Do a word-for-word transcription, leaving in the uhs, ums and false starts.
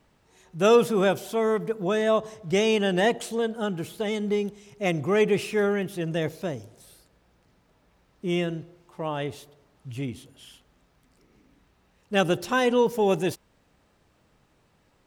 Those who have served well gain an excellent understanding and great assurance in their faith in Christ Jesus. Now, the title for this